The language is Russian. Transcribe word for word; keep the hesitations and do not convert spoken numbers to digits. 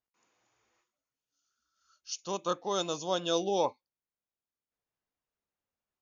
что такое название лох